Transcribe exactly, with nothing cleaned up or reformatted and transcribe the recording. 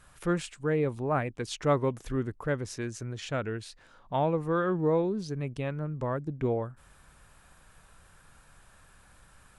first ray of light that struggled through the crevices in the shutters, Oliver arose and again unbarred the door.